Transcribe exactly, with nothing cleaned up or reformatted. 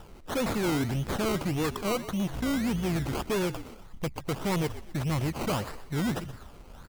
Socially and charity work ought to be so vividly understood that the performer is not itself religion.